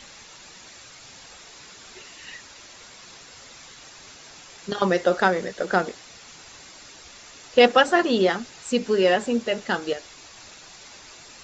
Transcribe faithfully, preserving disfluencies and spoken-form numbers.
No, me toca a mí, me toca a mí. ¿Qué pasaría si pudieras intercambiar